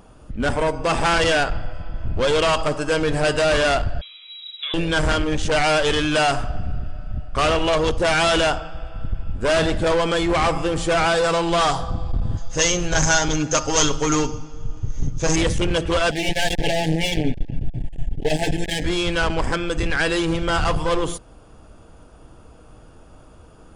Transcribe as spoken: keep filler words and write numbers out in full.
نحر الضحايا وإراقة دم الهدايا إنها من شعائر الله. قال الله تعالى: ذلك ومن يعظم شعائر الله فإنها من تقوى القلوب. فهي سنة أبينا إبراهيم وهدي نبينا محمد عليهما أفضل الصلاة